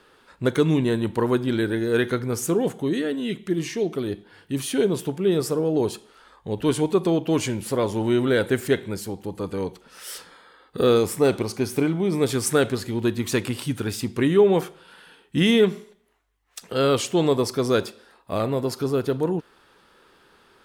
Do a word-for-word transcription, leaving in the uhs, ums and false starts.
Накануне они проводили рекогносцировку, и они их перещелкали, и все, и наступление сорвалось. Вот, то есть вот это вот очень сразу выявляет эффектность вот, вот этой вот э, снайперской стрельбы, значит, снайперских вот этих всяких хитростей, приемов. И э, что надо сказать? А надо сказать об оружии.